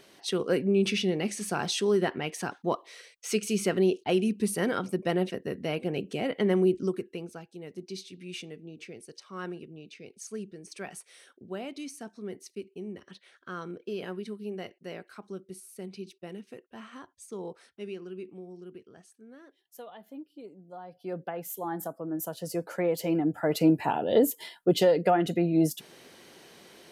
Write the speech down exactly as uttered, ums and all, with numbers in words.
sure, like nutrition and exercise, surely that makes up what, sixty, seventy, eighty percent of the benefit that they're going to get. And then we look at things like, you know, the distribution of nutrients, the timing of nutrients, sleep and stress. Where do supplements fit in that? Um, are we talking that they're a couple of percentage benefit perhaps, or maybe a little bit more, a little bit less than that? So I think you, like your baseline supplements such as your creatine and protein powders, which are going to be used